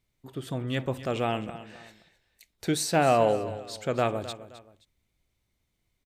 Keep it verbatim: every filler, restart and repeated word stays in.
produktu są niepowtarzalne. To sell, sprzedawać.